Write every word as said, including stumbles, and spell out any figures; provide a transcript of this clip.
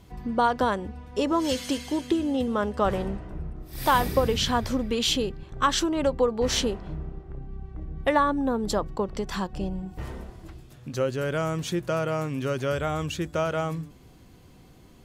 বাগান এবং একটি কুটির নির্মাণ করেন। তারপরে সাধুর বেশে আসনের ওপর বসে রাম নাম জপ করতে থাকেন। জয় জয় রাম সীতারাম, জয় জয় রাম সীতারাম।